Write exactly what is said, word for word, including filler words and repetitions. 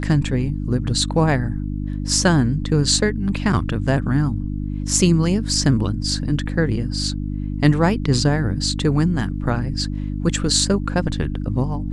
country lived a squire, son to a certain count of that realm, seemly of semblance and courteous, and right desirous to win that prize which was so coveted of all.